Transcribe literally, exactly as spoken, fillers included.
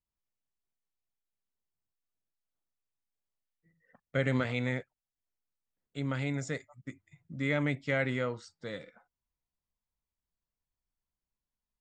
Pero imagine, imagínese, di- dígame qué haría usted.